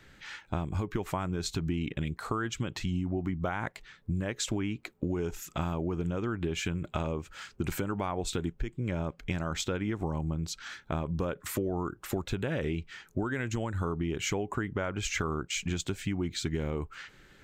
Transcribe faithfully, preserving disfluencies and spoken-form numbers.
Um, hope you'll find this to be an encouragement to you. We'll be back next week with uh, with another edition of the Defender Bible Study, picking up in our study of Romans. Uh, but for for today, we're going to join Herbie at Shoal Creek Baptist Church just a few weeks ago.